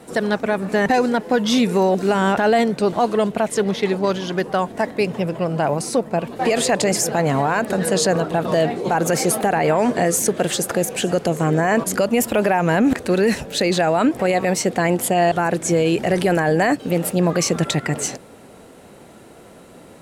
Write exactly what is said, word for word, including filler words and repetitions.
Jestem naprawdę pełna podziwu dla talentu. Ogrom pracy musieli włożyć, żeby to tak pięknie wyglądało. Super. Pierwsza część wspaniała. Tancerze naprawdę bardzo się starają. Super wszystko jest przygotowane. Zgodnie z programem, który przejrzałam, pojawią się tańce bardziej regionalne, więc nie mogę się doczekać.